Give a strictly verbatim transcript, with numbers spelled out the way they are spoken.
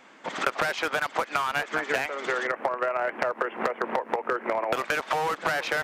The pressure that I'm putting on it. Okay. seven zero, uniform Van Nuys, tower press report, Bulkers, no one. A little bit of forward pressure.